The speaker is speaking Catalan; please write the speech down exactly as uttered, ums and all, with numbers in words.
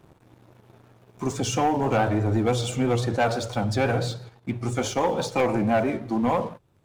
Professor honorari de diverses universitats estrangeres i professor extraordinari d'honor